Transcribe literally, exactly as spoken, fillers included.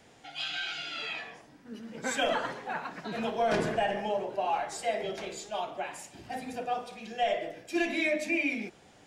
So, in the words of that immortal bard, Samuel J. Snodgrass, as he was about to be led to the guillotine,